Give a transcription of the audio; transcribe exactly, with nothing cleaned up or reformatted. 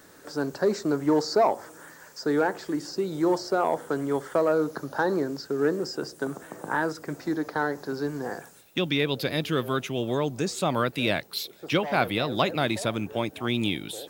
representation of yourself. So you actually see yourself and your fellow companions who are in the system as computer characters in there. You'll be able to enter a virtual world this summer at the X. Joe Pavia, Light ninety-seven point three News.